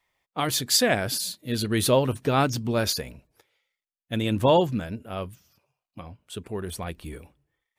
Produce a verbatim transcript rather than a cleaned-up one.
Our success is a result of God's blessing and the involvement of, well, supporters like you.